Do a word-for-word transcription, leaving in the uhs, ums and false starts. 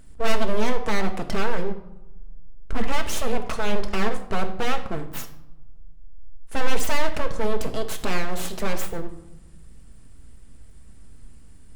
Raggedy Ann thought at the time. Perhaps she had climbed out of bed backwards. From her sour complaint to each gal she dressed them.